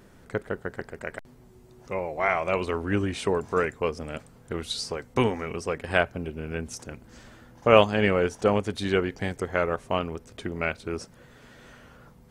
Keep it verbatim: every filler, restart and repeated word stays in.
Cut, cut, cut, cut, cut, cut. Oh wow, that was a really short break, wasn't it? It was just like, boom, it was like it happened in an instant. Well, anyways, done with the G W Panther, had our fun with the two matches.